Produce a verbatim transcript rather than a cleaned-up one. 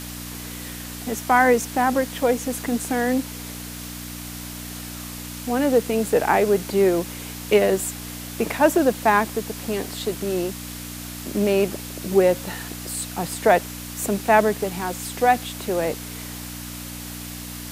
As far as fabric choice is concerned, one of the things that I would do is, because of the fact that the pants should be made with a stretch, some fabric that has stretch to it,